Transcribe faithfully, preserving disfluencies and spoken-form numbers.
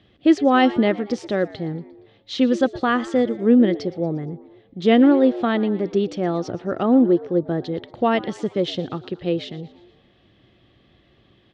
His wife never disturbed him. She was a placid, ruminative woman, generally finding the details of her own weekly budget quite a sufficient occupation.